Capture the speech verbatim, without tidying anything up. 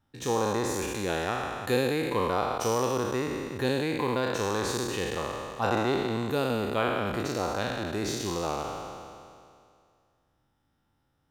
ചോളദേശിയായ ഗംഗൈകൊണ്ട ചോളപുരത്തെ ഗംഗൈകൊണ്ട ചോളേശ്വര ക്ഷേത്രം അതിൻ്റെ മുൻഗാമിയേക്കാൾ മികച്ചതാക്കാൻ ഉദ്ദേശിച്ചുള്ളതാണ്.